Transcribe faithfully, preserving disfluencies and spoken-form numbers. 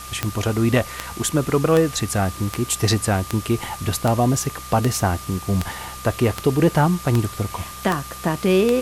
V našem pořadu jde. Už jsme probrali třicátníky, čtyřicátníky, dostáváme se k padesátníkům. Tak jak to bude tam, paní doktorko? Tak tady